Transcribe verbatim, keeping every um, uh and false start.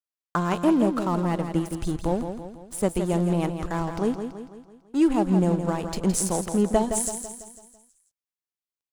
"I am no comrade of these people," said the young man proudly. "You have no right to insult me thus."